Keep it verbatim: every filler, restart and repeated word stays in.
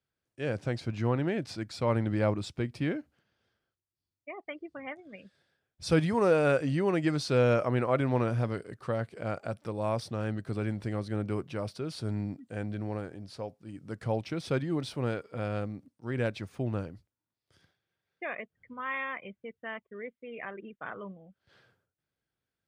Yeah, thanks for joining me. It's exciting to be able to speak to you. Yeah, thank you for having me. So do you want to you want to give us a, I mean, I didn't want to have a, a crack at, at the last name because I didn't think I was going to do it justice and, and didn't want to insult the, the culture. So do you just want to um, read out your full name? Sure, it's Kamaya Eseta Kirifi Alifa Lungu.